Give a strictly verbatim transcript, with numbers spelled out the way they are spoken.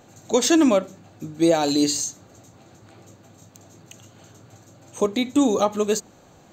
question number बयालीस forty two आप लोग